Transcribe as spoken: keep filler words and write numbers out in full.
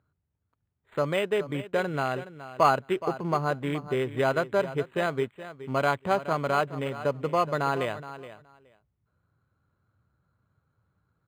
ਸਮੇਂ ਦੇ ਬੀਤਣ ਨਾਲ ਭਾਰਤੀ ਉਪ ਮਹਾਦੀਪ ਦੇ ਜ਼ਿਆਦਾਤਰ ਹਿੱਸਿਆਂ ਵਿੱਚ ਮਰਾਠਾ ਸਾਮਰਾਜ ਨੇ ਦਬਦਬਾ ਬਣਾ ਲਿਆ।